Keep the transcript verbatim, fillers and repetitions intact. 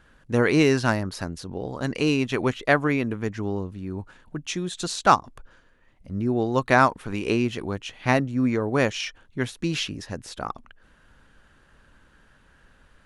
There is, I am sensible, an age at which every individual of you would choose to stop, and you will look out for the age at which, had you your wish, your species had stopped.